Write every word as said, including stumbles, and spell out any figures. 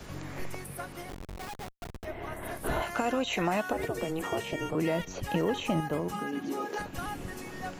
Короче, моя подруга не хочет гулять и очень долго идет.